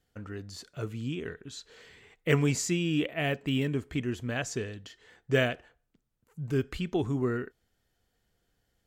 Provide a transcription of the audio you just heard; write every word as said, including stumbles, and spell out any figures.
hundreds of years. And we see at the end of Peter's message that the people who were